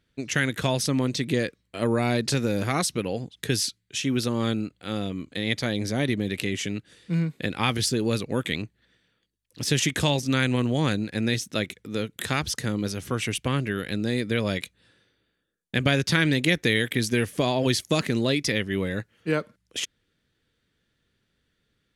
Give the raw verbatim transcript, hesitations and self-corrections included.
trying to call someone to get a ride to the hospital because she was on um, an anti-anxiety medication, mm-hmm. and obviously it wasn't working. So she calls nine one one, and they like the cops come as a first responder, and they they're like, and by the time they get there, because they're f- always fucking late to everywhere. Yep.